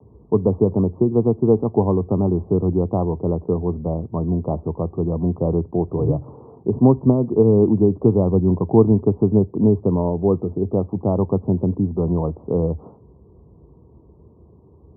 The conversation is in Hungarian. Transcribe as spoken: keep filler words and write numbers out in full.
Ott beszéltem egy cégvezetővel, és akkor hallottam először, hogy a Távol-Keletről hoz be majd munkásokat, hogy a munkaerőt pótolja. És most meg, ugye itt közel vagyunk a Corvin közhöz, néztem a voltos ételfutárokat, szerintem tízből nyolc